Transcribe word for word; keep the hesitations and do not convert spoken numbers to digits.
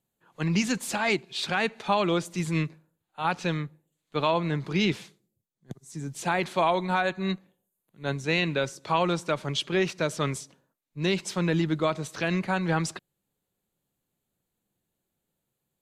Und in diese Zeit schreibt Paulus diesen atemberaubenden Brief. Wir uns diese Zeit vor Augen halten und dann sehen, dass Paulus davon spricht, dass uns nichts von der Liebe Gottes trennen kann. Wir haben es